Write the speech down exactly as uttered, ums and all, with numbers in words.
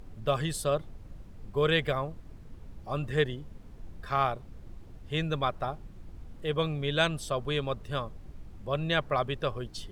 दहिसर, गोरेगांव, अंधेरी, खार, हिंद माता ଏବଂ ମିଲାନ ସବୁଏ ମଧ୍ୟ ବନ୍ୟା ପ୍ଳାବିତ ହୋଇଛି ।